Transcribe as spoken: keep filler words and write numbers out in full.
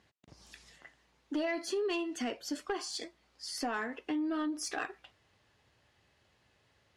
There are two main types of question: starred and non-starred.